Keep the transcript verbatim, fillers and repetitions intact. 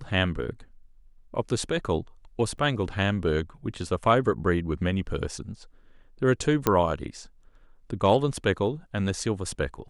Hamburg. Of the speckled or spangled Hamburg, which is a favourite breed with many persons, there are two varieties, the golden speckled and the silver speckled.